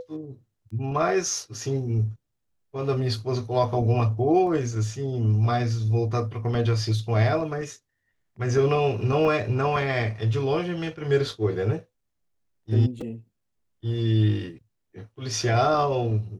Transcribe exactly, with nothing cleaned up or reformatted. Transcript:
mais, assim, quando a minha esposa coloca alguma coisa, assim, mais voltado para comédia, eu assisto com ela, mas, mas eu não, não é, não é, é de longe a minha primeira escolha, né? E, Entendi. e é policial,